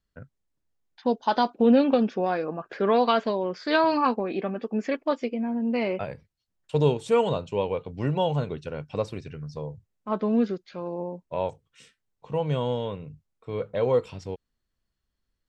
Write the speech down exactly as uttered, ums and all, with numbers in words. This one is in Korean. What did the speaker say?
저 바다 보는 건 좋아요. 막 들어가서 수영하고 이러면 조금 슬퍼지긴 하는데, 아, 저도 수영은 안 좋아하고 약간 물멍하는 거 있잖아요. 바닷소리 들으면서. 아, 너무 좋죠. 어, 그러면 그 애월 가서